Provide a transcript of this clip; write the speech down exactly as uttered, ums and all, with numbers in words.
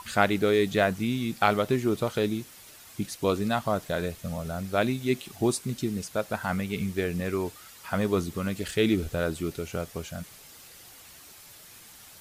خریدای جدید، البته ژوتا خیلی فیکس بازی نخواهد کرد احتمالاً، ولی یک حسنی که نسبت به همه این ورنر و همه بازیکنایی که خیلی بهتر از ژوتا شاید باشن